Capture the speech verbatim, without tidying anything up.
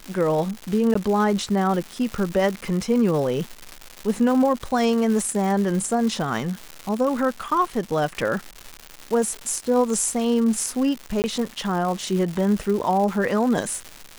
girl, being obliged now to keep her bed continually, with no more playing in the sand and sunshine, although her cough had left her, was still the same sweet, patient child she had been through all her illness,